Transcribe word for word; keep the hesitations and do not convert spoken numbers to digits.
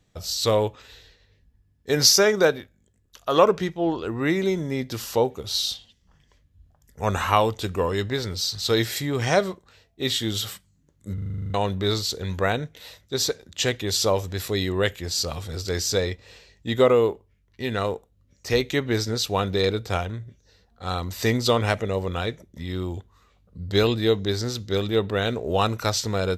So in saying that, a lot of people really need to focus on how to grow your business. So if you have issues on business and brand, just check yourself before you wreck yourself, as they say. You got to, you know, take your business one day at a time. Um, things don't happen overnight. You build your business, build your brand, one customer at a